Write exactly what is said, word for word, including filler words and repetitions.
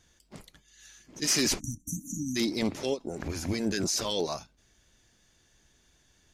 This is particularly important with wind and solar.